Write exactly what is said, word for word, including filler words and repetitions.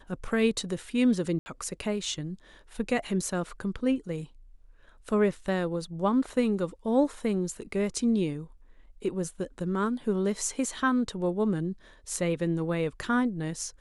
a prey to the fumes of intoxication, forget himself completely. For if there was one thing of all things that Gertie knew, it was that the man who lifts his hand to a woman, save in the way of kindness,